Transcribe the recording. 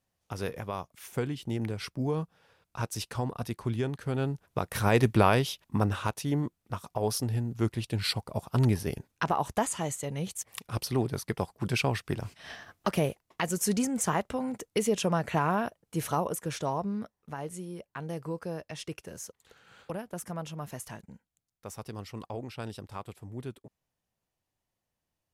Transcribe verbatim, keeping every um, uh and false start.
Also er war völlig neben der Spur, hat sich kaum artikulieren können, war kreidebleich. Man hat ihm nach außen hin wirklich den Schock auch angesehen. Aber auch das heißt ja nichts. Absolut, es gibt auch gute Schauspieler. Okay, also zu diesem Zeitpunkt ist jetzt schon mal klar, die Frau ist gestorben, weil sie an der Gurke erstickt ist. Oder? Das kann man schon mal festhalten. Das hatte man schon augenscheinlich am Tatort vermutet.